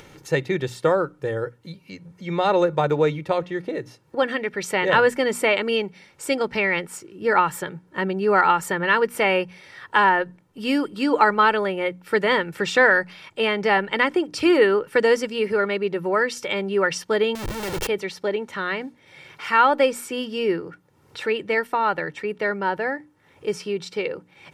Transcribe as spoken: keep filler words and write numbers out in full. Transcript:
say, too, to start there, you, you model it by the way you talk to your kids. one hundred percent. Yeah. I was going to say, I mean, single parents, you're awesome. I mean, you are awesome. And I would say uh, you you are modeling it for them, for sure. And um, and I think, too, for those of you who are maybe divorced and you are splitting, you know, the kids are splitting time, how they see you treat their father, treat their mother, is huge too.